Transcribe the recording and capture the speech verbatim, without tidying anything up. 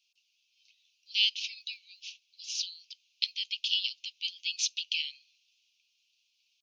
Lead from the roof was sold, and the decay of the buildings began.